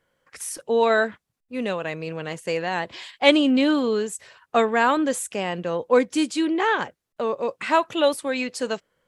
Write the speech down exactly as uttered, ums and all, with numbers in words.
or you know what I mean when I say that, any news around the scandal, or did you not? Or, or how close were you to the